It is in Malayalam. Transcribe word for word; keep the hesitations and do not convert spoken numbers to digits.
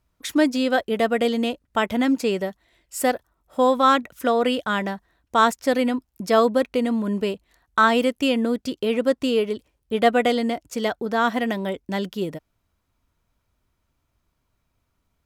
സൂക്ഷ്മജീവ ഇടപെടലിനെ പഠനം ചെയ്ത് സർ ഹോവാർഡ് ഫ്ലോറി ആണ് പാസ്ചറിനും ജൗബർട്ടിനും മുൻപേ ആയിരത്തിഎണ്ണൂറ്റിഎഴുപത്തിയേഴിൽ ഇടപെടലിന് ചില ഉദാഹരണങ്ങൾ നൽകിയത്.